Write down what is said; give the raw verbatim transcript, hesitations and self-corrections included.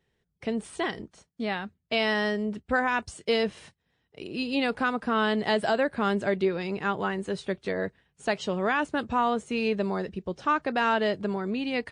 consent. Yeah. And perhaps if, you know, Comic-Con, as other cons are doing, outlines a stricter sexual harassment policy, the more that people talk about it, the more media